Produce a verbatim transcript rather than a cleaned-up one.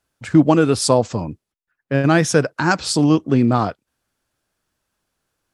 who wanted a cell phone. And I said, absolutely not.